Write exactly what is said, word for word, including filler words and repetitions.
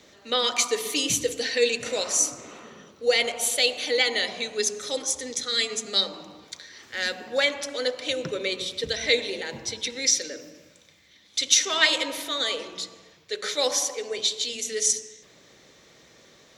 marks the Feast of the Holy Cross, when Saint Helena, who was Constantine's mum, uh, went on a pilgrimage to the Holy Land, to Jerusalem, to try and find the cross in which Jesus